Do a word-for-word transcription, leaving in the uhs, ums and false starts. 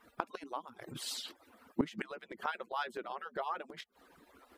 godly lives. We should be living the kind of lives that honor God, and we should